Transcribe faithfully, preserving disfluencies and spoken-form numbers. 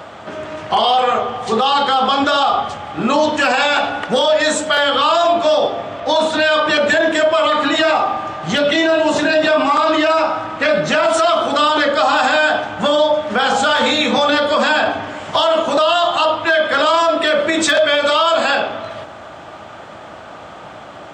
और खुदा का बंदा लूत जो है वो इस पैगाम को उसने अपने दिल के ऊपर रख लिया। यकीनन उसने यह मान लिया कि जैसा खुदा ने कहा है वो वैसा ही होने को है, और खुदा अपने कलाम के पीछे बेदार है।